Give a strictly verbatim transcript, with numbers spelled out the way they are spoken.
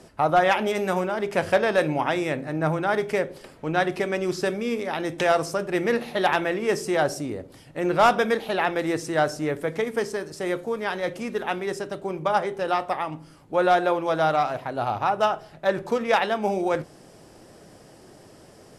هذا يعني أن هنالك خللا معين، أن هنالك هنالك من يسميه يعني التيار الصدري ملح العملية السياسية. إن غاب ملح العملية السياسية فكيف سيكون يعني أكيد العملية ستكون باهتة لا طعم ولا لون ولا رائحة لها، هذا الكل يعلمه.